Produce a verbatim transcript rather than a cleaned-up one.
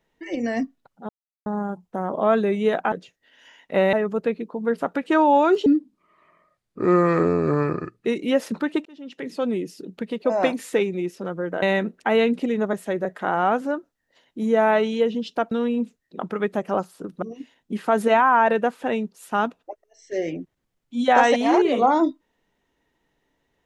Aí, né? Ah, tá. Olha, e a- é, eu vou ter que conversar, porque hoje. Hum, E, e assim, por que que a gente pensou nisso? Por que que eu Ah, pensei nisso, na verdade? É, aí a inquilina vai sair da casa, e aí a gente tá pensando em aproveitar aquela hum, e fazer a área da frente, sabe? sei. E Tá sem área aí, lá?